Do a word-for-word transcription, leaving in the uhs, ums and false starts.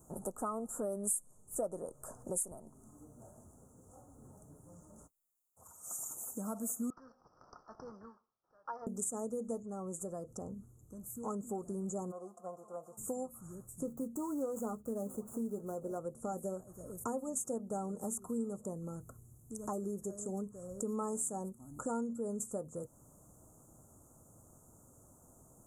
the Crown Prince Frederik. Listen in. I have decided that now is the right time. On fourteenth January twenty twenty-four, fifty-two years after I succeeded my beloved father, I will step down as Queen of Denmark. I leave the throne to my son, Crown Prince Frederik.